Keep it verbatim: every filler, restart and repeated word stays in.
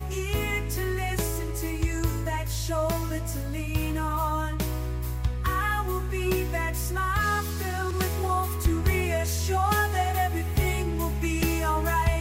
ear to listen to you, that shoulder to lean on. I will be that smile filled with warmth to reassure that everything will be alright.